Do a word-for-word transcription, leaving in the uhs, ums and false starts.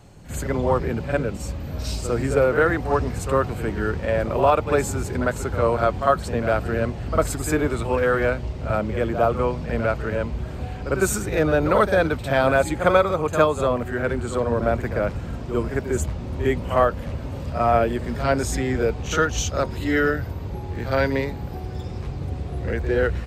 Mexican War of Independence. So he's a very important historical figure, and a lot of places in Mexico have parks named after him. Mexico City, there's a whole area, uh, Miguel Hidalgo, named after him. But this is in the north end of town. As you come out of the hotel zone, if you're heading to Zona Romantica, you'll hit this big park. Uh, you can kind of see the church up here behind me, right there.